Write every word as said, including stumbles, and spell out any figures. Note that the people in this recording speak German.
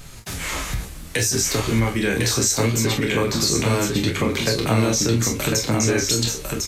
Es ist doch immer wieder interessant, sich mit Leuten zu unterhalten, die komplett anders sind, als man selbst.